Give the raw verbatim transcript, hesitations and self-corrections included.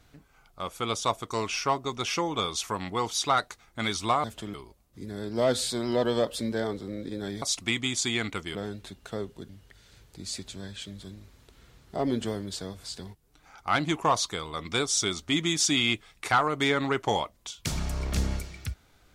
A philosophical shrug of the shoulders from Wilf Slack in his last... You know, life's a lot of ups and downs, and, you know... You last B B C interview. Learn to cope with these situations, and I'm enjoying myself still. I'm Hugh Crosskill, and this is B B C Caribbean Report.